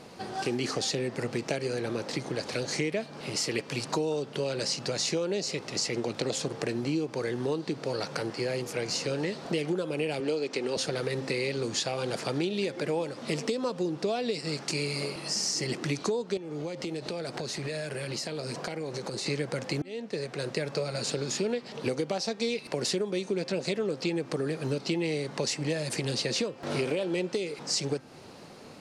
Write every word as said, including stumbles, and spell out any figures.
quien dijo ser el propietario de la matrícula extranjera. Eh, se le explicó todas las situaciones, este, se encontró sorprendido por el monto y por la cantidad de infracciones. De alguna manera habló de que no solamente él lo usaba en la familia, pero bueno, el tema puntual es de que se le explicó que en Uruguay tiene todas las posibilidades de realizar los descargos que considere pertinentes, de plantear todas las soluciones. Lo que pasa que por ser un vehículo extranjero no tiene, problema, no tiene posibilidad de financiación y realmente cincuenta